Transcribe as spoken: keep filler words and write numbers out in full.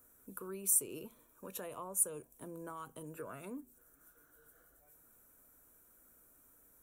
greasy, which I also am not enjoying.